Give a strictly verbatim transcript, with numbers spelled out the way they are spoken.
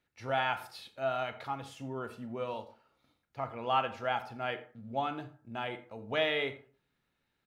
draft uh, connoisseur, if you will. Talking a lot of draft tonight. One night away.